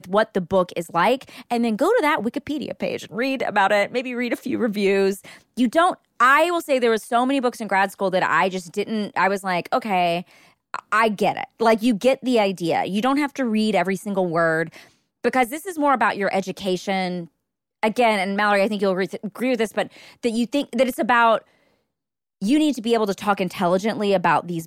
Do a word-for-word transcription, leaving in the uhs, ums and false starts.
what the book is like, and then go to that Wikipedia page and read about it, maybe read a few reviews. You don't, I will say there was so many books in grad school that I just didn't, I was like, okay, I get it. Like, you get the idea. You don't have to read every single word because this is more about your education. Again, and Mallory, I think you'll agree with this, but that you think that it's about, you need to be able to talk intelligently about these